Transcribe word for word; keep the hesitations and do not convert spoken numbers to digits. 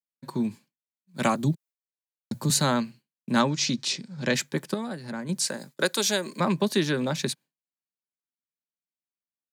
takú radu, ako sa naučiť rešpektovať hranice. Pretože mám pocit, že v našej